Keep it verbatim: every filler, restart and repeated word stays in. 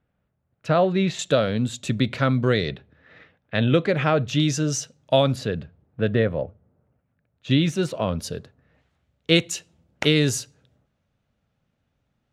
Tell these stones to become bread. And look at how Jesus answered the devil. Jesus answered, it is